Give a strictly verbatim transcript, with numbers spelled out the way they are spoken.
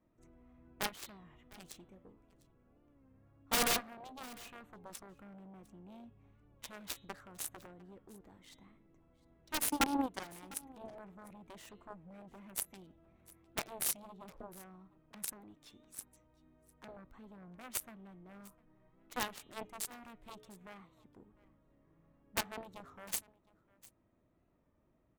بر شهر پیچیده بود. حالا همه اشراف و بزرگان مدینه چشم به خواستگاری او داشتند. کسی نمی‌دانست این مروارید شکوهمند هستی و این سیره هورا از آن کیست. اما پیامبر صلی الله چشم انتظار پیک وحی بود و همه خواست